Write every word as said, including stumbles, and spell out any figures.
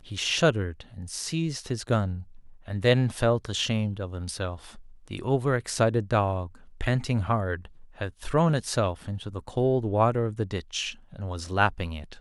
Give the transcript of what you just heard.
He shuddered and seized his gun, and then felt ashamed of himself. The overexcited dog, panting hard, had thrown itself into the cold water of the ditch and was lapping it.